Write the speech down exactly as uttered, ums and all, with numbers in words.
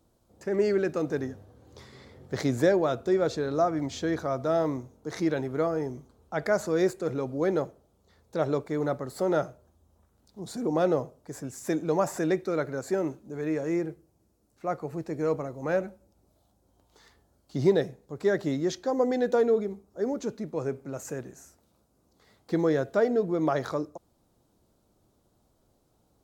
Temible tontería. ¿Acaso esto es lo bueno tras lo que una persona, un ser humano, que es el, lo más selecto de la creación, debería ir? Flaco, fuiste creado para comer. ¿Por qué aquí? Hay muchos tipos de placeres.